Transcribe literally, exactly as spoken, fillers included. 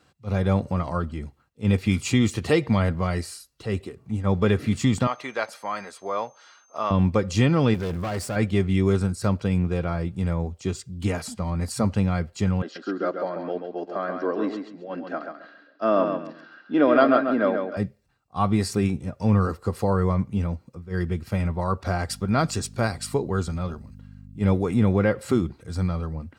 but I don't want to argue. And if you choose to take my advice, take it, you know, but if you choose not to, that's fine as well. Um, but generally the advice I give you isn't something that I, you know, just guessed on. It's something I've generally screwed up on multiple times, or at least one time. Um, you know, and I'm not, you know, I obviously owner of Kifaru, I'm, you know, a very big fan of our packs, but not just packs. Footwear is another one. You know what, you know, whatever, food is another one.